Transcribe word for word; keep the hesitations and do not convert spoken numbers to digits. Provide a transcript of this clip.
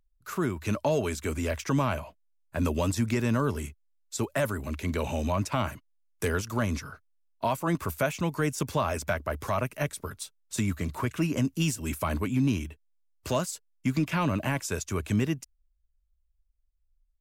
Crew can always go the extra mile, and the ones who get in early so everyone can go home on time. There's Grainger, offering professional-grade supplies backed by product experts so you can quickly and easily find what you need. Plus, you can count on access to a committed